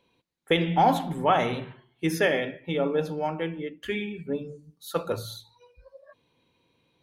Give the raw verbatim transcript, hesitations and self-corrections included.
When asked why, he said he always wanted a three-ring circus.